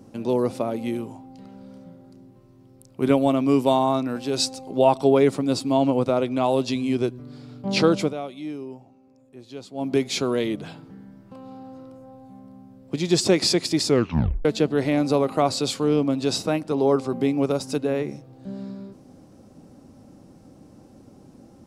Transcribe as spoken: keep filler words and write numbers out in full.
and glorify you. We don't want to move on or just walk away from this moment without acknowledging you, that church without you is just one big charade. Would you just take sixty seconds, stretch up your hands all across this room and just thank the Lord for being with us today?